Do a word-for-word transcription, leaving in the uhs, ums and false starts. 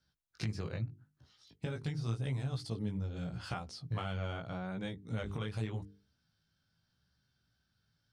Klinkt heel eng. Ja, dat klinkt altijd eng hè, als het wat minder uh, gaat. Ja. Maar uh, uh, nee, uh, collega Jeroen